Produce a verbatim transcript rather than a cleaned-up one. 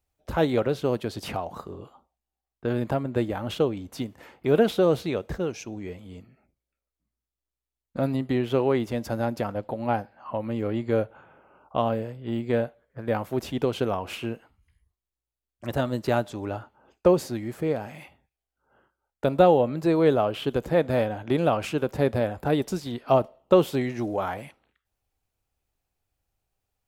它有的时候就是巧合，对不对？他们的阳寿已尽，有的时候是有特殊原因。那你比如说我以前常常讲的公案，我们有一个啊、呃，一个两夫妻都是老师，那他们家族了都死于肺癌。等到我们这位老师的太太了，林老师的太太了，她也自己哦都死于乳癌。